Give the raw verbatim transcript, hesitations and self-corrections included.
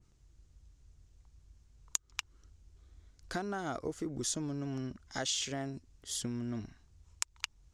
Kan a ofi bosom no mu ahyerɛn sum no mu.